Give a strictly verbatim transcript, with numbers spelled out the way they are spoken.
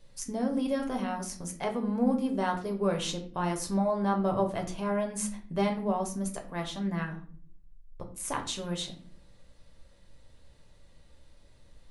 No leader of the house was ever more devoutly worshipped by a small number of adherents than was Mister Gresham now. But such worship!